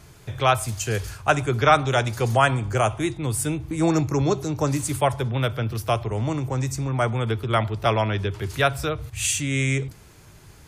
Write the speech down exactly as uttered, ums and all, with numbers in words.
clasice, adică granturi, adică bani gratuit, nu, sunt, e un împrumut în condiții foarte bune pentru statul român, în condiții mult mai bune decât le-am putea lua noi de pe piață și